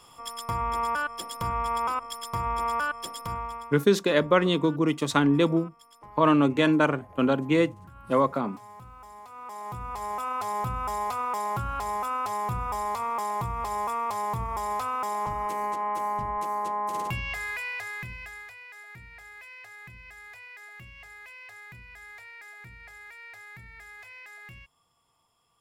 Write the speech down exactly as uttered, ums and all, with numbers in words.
Rufisque e Bargny ko guri cosaan lebu hono no Gendar to Ndar Géej e Ouakam.